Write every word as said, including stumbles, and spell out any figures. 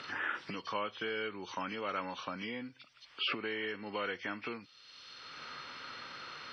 نکات روحانی و روانخوانی سوره مبارکه همتون